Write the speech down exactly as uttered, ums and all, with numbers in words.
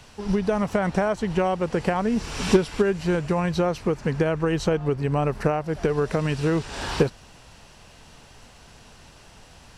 We've done a fantastic job at the county. This bridge uh, joins us with McNabb-Braeside with the amount of traffic that we're coming through. It's